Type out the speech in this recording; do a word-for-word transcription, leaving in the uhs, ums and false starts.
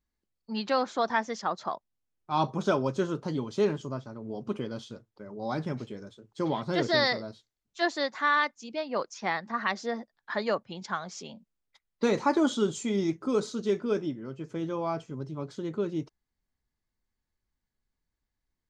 你就说他是小丑。啊，不是，我就是他，有些人说他小丑，我不觉得是，对，我完全不觉得是，就网上有些人说他是，就是他即便有钱，他还是很有平常心。对，他就是去各世界各地，比如说去非洲啊，去什么地方，世界各地